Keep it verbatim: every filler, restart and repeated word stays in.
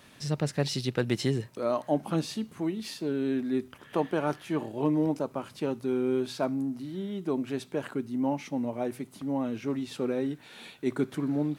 C'est ça, Pascal, si je dis pas de bêtises. Euh, en principe, oui. Les températures remontent à partir de samedi. Donc, j'espère que dimanche, on aura effectivement un joli soleil et que tout le monde